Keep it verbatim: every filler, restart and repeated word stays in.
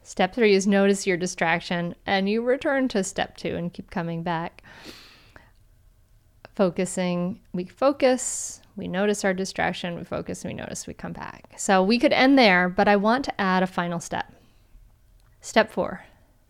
Step three is notice your distraction, and you return to step two and keep coming back. Focusing, we focus, we notice our distraction, we focus, we notice, we come back. So we could end there, but I want to add a final step. Step four,